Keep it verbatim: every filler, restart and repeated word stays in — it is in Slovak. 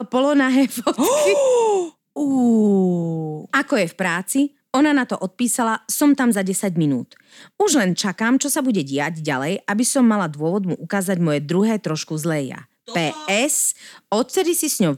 polonahé fotky. Uh. Ako je v práci, ona na to odpísala, som tam za desať minút. Už len čakám, čo sa bude diať ďalej, aby som mala dôvod mu ukázať moje druhé trošku zlé ja. pé es, odtedy si s ňou